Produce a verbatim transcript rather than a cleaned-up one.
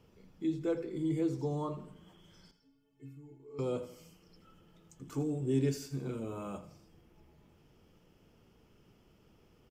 is that he has gone uh, through various uh,